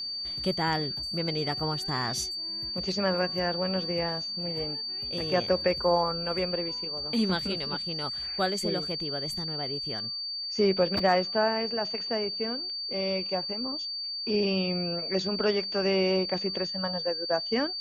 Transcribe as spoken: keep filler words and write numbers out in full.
¿Qué tal? Bienvenida, ¿cómo estás? Muchísimas gracias, buenos días, muy bien. Aquí eh, a tope con Noviembre Visigodo. Imagino, imagino. ¿Cuál es sí. el objetivo de esta nueva edición? Sí, pues mira, esta es la sexta edición eh, que hacemos y es un proyecto de casi tres semanas de duración